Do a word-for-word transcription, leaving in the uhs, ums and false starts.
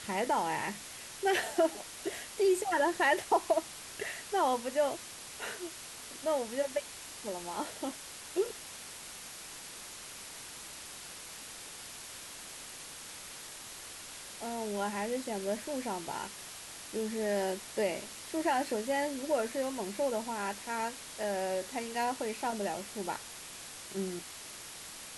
海岛哎，那地下的海岛，那我不就那我不就被死了吗？嗯，我还是选择树上吧。就是对树上，首先如果是有猛兽的话，它呃它应该会上不了树吧？嗯。